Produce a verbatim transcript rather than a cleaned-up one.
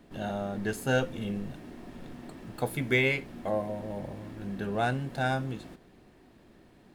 uh, the serve in coffee break or the run time is